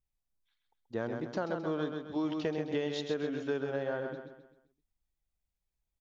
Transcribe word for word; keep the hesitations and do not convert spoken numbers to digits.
Yani bir tane böyle bu ülkenin gençleri üzerine yani